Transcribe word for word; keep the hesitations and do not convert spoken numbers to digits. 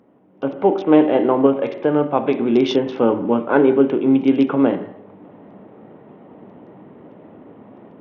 A spokesman at Noble's external public relations firm was unable to immediately comment.